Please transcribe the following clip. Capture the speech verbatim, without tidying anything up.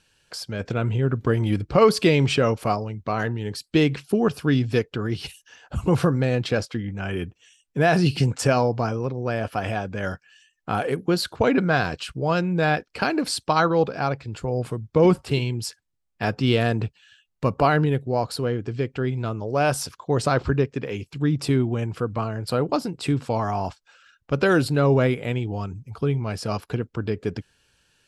Smith, and I'm here to bring you the post-game show following Bayern Munich's big four three victory over Manchester United. And as you can tell by the little laugh I had there, uh, it was quite a match, one that kind of spiraled out of control for both teams at the end, but Bayern Munich walks away with the victory nonetheless. Of course, I predicted a three two win for Bayern, so I wasn't too far off, but there is no way anyone, including myself, could have predicted the